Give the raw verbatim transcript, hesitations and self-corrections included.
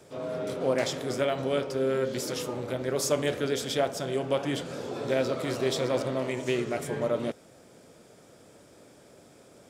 Óriási küzdelem volt, biztos fogunk ennél rosszabb mérkőzést is játszani, jobbat is, de ez a küzdés, ez azt gondolom, végig meg fog maradni.